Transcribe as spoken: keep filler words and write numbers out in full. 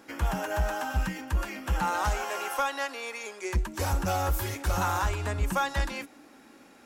Inanifanya niringe Young Africa, inanifanya ni